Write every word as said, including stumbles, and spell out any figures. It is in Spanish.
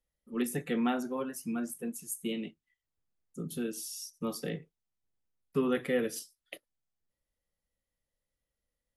futbolista que más goles y más asistencias tiene. Entonces, no sé, ¿tú de qué eres?